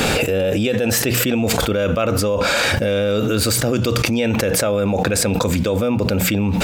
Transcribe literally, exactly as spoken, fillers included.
jeden z tych filmów, które bardzo zostały dotknięte całym okresem covidowym, bo ten film